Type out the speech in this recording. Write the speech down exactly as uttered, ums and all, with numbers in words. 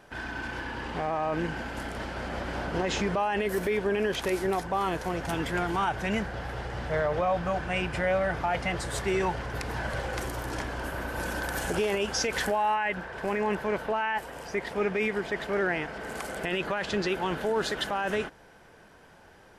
Um, unless you buy a Nigger Beaver and Interstate, you're not buying a twenty ton trailer, in my opinion. They're a well-built made trailer, high tensile steel. Again, eight six wide, twenty-one foot of flat, six foot of beaver, six foot of ramp. Any questions, eight one four, six five eight.